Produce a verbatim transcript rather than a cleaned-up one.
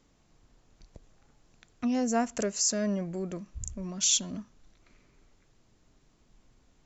я завтра все не буду в машину